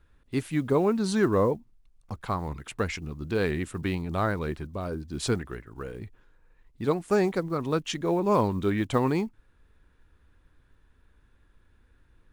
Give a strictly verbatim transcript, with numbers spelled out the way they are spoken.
If you go into zero, a common expression of the day for being annihilated by the disintegrator ray, you don't think I'm going to let you go alone, do you, Tony?